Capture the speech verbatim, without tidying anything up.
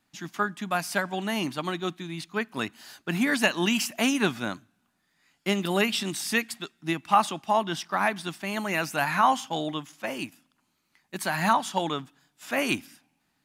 It's referred to by several names. I'm going to go through these quickly. But here's at least eight of them. In Galatians six, the, the Apostle Paul describes the family as the household of faith. It's a household of faith.